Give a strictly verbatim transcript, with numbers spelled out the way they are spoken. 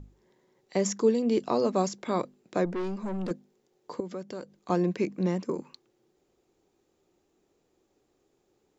As schooling did all of us proud by bringing home the coveted Olympic medal.